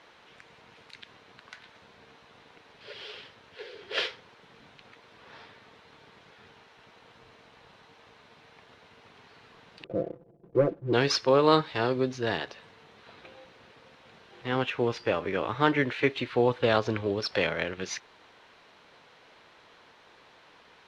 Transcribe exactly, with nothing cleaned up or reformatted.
Yep, no spoiler, how good's that? How much horsepower? We got one hundred fifty-four thousand horsepower out of a